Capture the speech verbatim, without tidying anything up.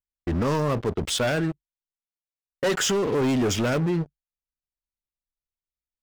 Πεινώ από το ψάρι. Έξω ο ήλιος λάμπει.